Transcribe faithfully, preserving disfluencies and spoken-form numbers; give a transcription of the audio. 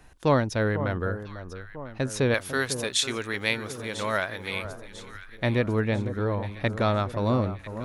Florence, I remember, had said at first that she would remain with Leonora and me, and Edward and the girl had gone off alone.